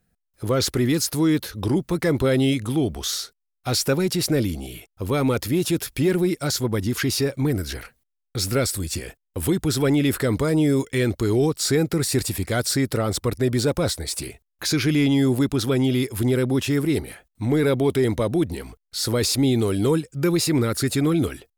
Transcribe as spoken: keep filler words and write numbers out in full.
Вас приветствует группа компаний «Глобус». Оставайтесь на линии. Вам ответит первый освободившийся менеджер. Здравствуйте. Вы позвонили в компанию эн пэ о «Центр сертификации транспортной безопасности». К сожалению, вы позвонили в нерабочее время. Мы работаем по будням с восьми ноль-ноль до восемнадцати ноль-ноль.